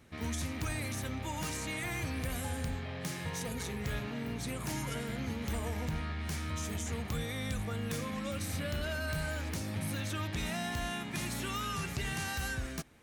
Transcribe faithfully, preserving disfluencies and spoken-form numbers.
不信鬼神不信人，相信人间护恩后，却说归还流落身，此处别